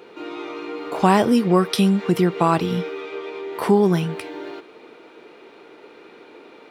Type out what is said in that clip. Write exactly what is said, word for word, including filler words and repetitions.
quietly working with your body, cooling,